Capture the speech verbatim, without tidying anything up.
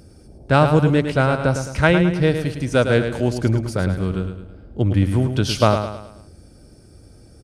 Da wurde mir klar, dass kein Käfig dieser Welt groß genug sein würde, um die Wut des Schwarzen